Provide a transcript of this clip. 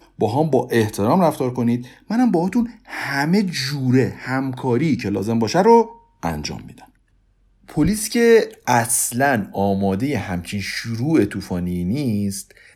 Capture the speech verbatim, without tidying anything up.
با هم با احترام رفتار کنید. منم باهاتون همه جوره همکاری که لازم باشه رو انجام میدم. پلیس که اصلاً آماده همچین شروع طوفانی نیست،